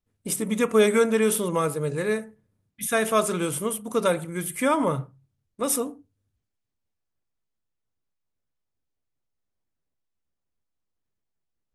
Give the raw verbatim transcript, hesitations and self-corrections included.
İşte bir depoya gönderiyorsunuz malzemeleri. Bir sayfa hazırlıyorsunuz. Bu kadar gibi gözüküyor ama nasıl?